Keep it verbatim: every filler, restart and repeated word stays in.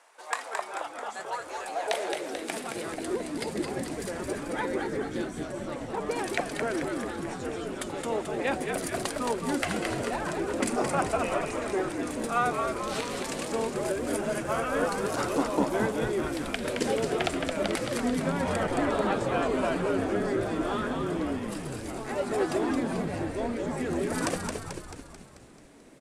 Yeah, yeah, yeah. So, you